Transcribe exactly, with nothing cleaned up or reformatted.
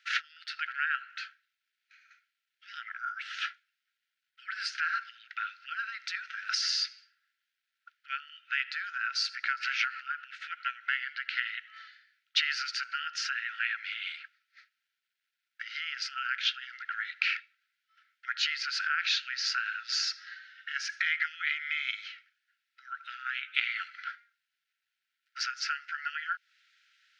fall to the ground. What on earth? What is that all about? Why do they do this? Well, they do this because, as your Bible footnote may indicate, Jesus did not say, I am he. The he is not actually in the Greek. What Jesus actually says is ego eimi, or I am. Does that sound familiar?